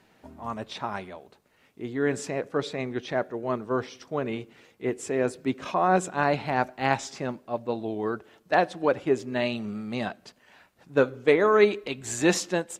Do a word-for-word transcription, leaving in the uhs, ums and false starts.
on a child. You're in First Samuel chapter one, verse twenty. It says, because I have asked him of the Lord. That's what his name meant. The very existence